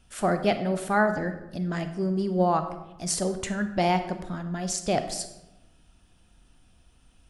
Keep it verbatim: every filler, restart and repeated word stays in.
for I get no farther in my gloomy walk, and so turned back upon my steps.